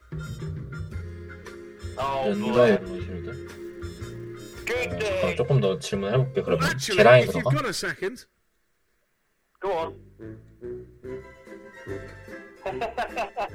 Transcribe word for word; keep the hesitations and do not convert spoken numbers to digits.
어, 누가 이러시는데? 어, 조금 더 질문해볼게. 그러면 계란이 들어가? Go on.